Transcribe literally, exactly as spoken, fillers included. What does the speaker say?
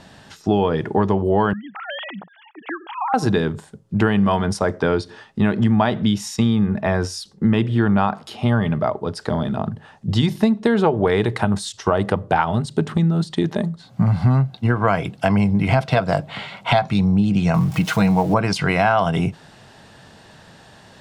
Floyd or the war. Positive during moments like those, you know, you might be seen as maybe you're not caring about what's going on. Do you think there's a way to kind of strike a balance between those two things? Mm-hmm. You're right. I mean, you have to have that happy medium between, well, what is reality?